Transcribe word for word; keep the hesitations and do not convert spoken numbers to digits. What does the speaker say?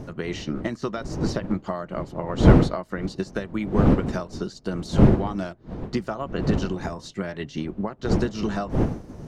innovation. And so that's the second part of our service offerings, is that we work with health systems who want to develop a digital health strategy. What does digital health